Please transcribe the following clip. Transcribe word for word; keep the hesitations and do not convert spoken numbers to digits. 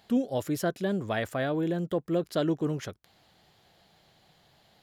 तूं ऑफिसांतल्यान वायफायावयल्यान तो प्लग चालू करूंक शक